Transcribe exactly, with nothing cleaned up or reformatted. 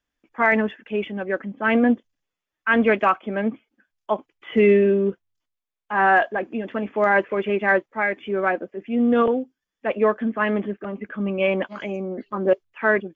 prior notification of your consignment and your documents up to uh, like, you know, twenty-four hours, forty-eight hours prior to your arrival. So if you know that your consignment is going to be coming in, in on the third of